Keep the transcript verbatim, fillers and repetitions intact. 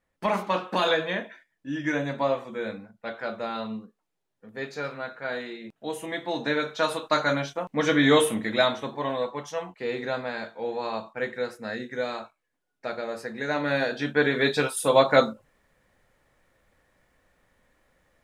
Подпалење и играње Battlefield еден. Така да вечерна кај осум и пол девет часот така нешто. Можеби и осум ќе гледам што порано да почнам. Ќе играме ова прекрасна игра. Така да се гледаме џипери вечер со вака